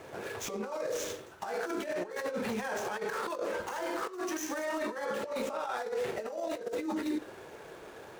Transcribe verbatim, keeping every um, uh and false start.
So notice, I could get random P hats. I could. I could just randomly grab twenty-five and only a few people